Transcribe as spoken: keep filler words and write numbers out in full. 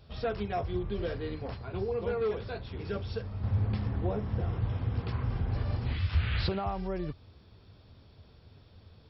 Upset me now if you do that anymore. I don't want to really upset you. He's upset. What the? So now I'm ready to